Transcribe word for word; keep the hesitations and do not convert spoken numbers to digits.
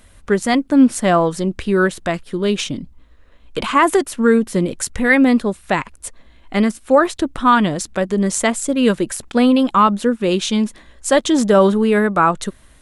present themselves in pure speculation. It has its roots in experimental facts and is forced upon us by the necessity of explaining observations such as those we are about to